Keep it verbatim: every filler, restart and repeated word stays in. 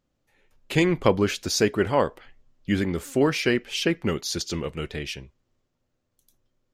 King published the Sacred Harp, using the four-shape shape note system of notation.